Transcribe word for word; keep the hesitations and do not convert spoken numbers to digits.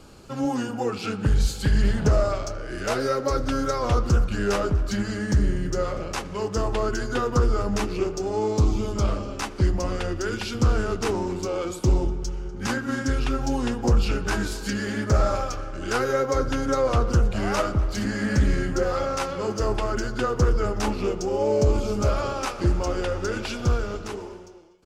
И больше без тебя я, я потерял отрывки от тебя. Но говорить об этом уже поздно. Ты моя вечная доза, стоп. Не переживу и больше без тебя я, я потерял отрывки от тебя. Но говорить об этом уже поздно. Ты моя вечная доза.